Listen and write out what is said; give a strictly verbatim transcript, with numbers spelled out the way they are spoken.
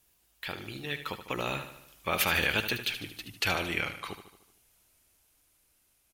Carmine Coppola war verheiratet mit Italia Coop.